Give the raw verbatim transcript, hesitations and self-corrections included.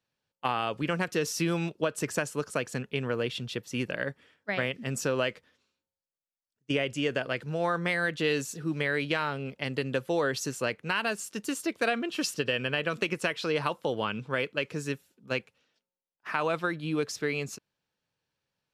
Uh, we don't have to assume what success looks like in, in relationships either. Right. right. And so like the idea that like more marriages who marry young end in divorce is like not a statistic that I'm interested in. And I don't think it's actually a helpful one. Right. Like, because if like however you experience